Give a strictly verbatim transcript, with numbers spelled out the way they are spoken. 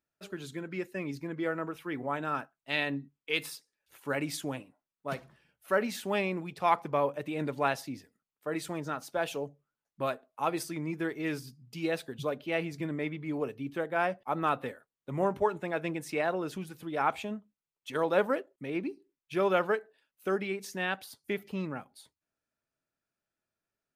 Eskridge is going to be a thing. He's going to be our number three. Why not? And it's Freddie Swain. Like Freddie Swain, we talked about at the end of last season. Freddie Swain's not special, but obviously neither is D. Eskridge. Like, yeah, he's going to maybe be what, a deep threat guy? I'm not there. The more important thing I think in Seattle is who's the three option? Gerald Everett, maybe. Gerald Everett, thirty-eight snaps, fifteen routes.